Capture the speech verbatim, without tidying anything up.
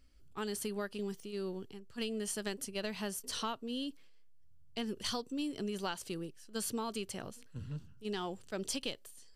honestly, working with you and putting this event together has taught me and helped me in these last few weeks. The small details, mm-hmm. you know, from tickets